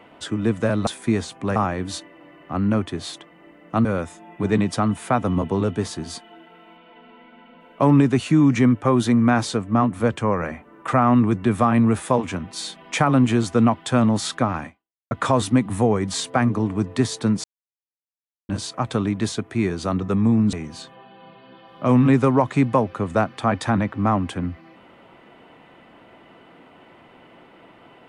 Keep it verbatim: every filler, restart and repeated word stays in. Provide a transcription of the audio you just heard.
who live their fierce lives, unnoticed, unearthed within its unfathomable abysses. Only the huge imposing mass of Mount Vettori, crowned with divine refulgence, challenges the nocturnal sky. A cosmic void spangled with distance utterly disappears under the moon's rays. Only the rocky bulk of that titanic mountain